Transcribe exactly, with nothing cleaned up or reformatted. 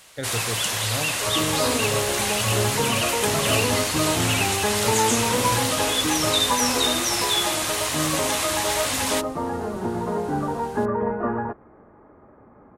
Это точно, да?